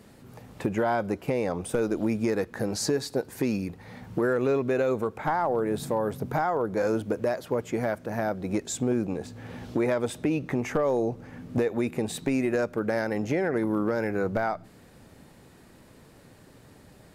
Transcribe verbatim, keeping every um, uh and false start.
to drive the cam so that we get a consistent feed. We're a little bit overpowered as far as the power goes, but that's what you have to have to get smoothness. We have a speed control that we can speed it up or down, and generally we run it at about